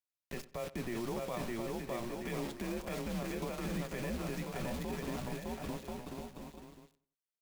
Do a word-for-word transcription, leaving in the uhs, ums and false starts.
es parte de Europa, de Europa, pero ustedes tratan de hacer cosas diferentes a nosotros.